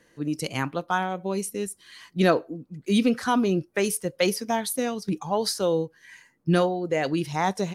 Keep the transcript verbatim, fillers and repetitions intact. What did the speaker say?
We need to amplify our voices. You know, even coming face to face with ourselves, we also know that we've had to